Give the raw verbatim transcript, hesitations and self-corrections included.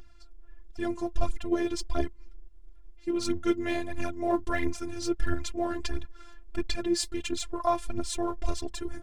The uncle puffed away at his pipe. He was a good man and had more brains than his appearance warranted, but Teddy's speeches were often a sore puzzle to him.